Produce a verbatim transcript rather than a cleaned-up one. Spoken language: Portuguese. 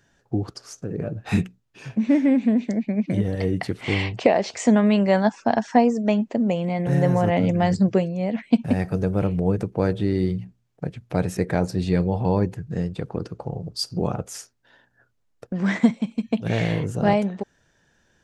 curtos, tá ligado? E aí, tipo, Que eu acho que, se não me engano, fa- faz bem também, né? Não é demorar demais exatamente. no banheiro. É, quando demora muito, pode, pode parecer casos de hemorroida, né? De acordo com os boatos. É, Vai, exato.